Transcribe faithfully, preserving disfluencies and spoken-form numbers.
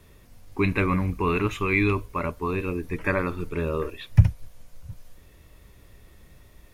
Cuenta con un poderoso oído para poder detectar a los depredadores.